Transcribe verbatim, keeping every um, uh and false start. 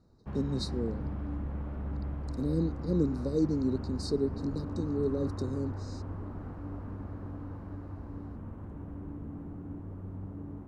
in this world. And I'm, I'm inviting you to consider connecting your life to Him